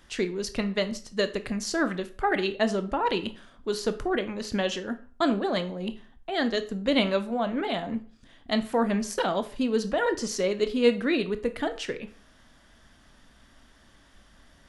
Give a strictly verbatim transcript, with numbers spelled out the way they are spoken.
Tree was convinced that the Conservative Party as a body was supporting this measure, unwillingly, and at the bidding of one man, and for himself he was bound to say that he agreed with the country.